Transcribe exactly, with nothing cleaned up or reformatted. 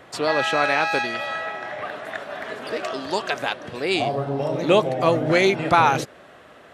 As well as Sean Anthony. Take a look at that play. Look away pass.